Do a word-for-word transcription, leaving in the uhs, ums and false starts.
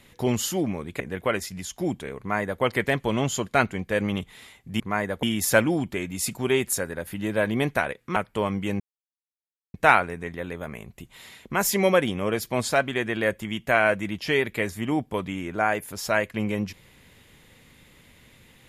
consumo del quale si discute ormai da qualche tempo non soltanto in termini di, ormai da, di salute e di sicurezza della filiera alimentare, ma ambientale degli allevamenti. Massimo Marino, responsabile delle attività di ricerca e sviluppo di Life Cycling Engineering.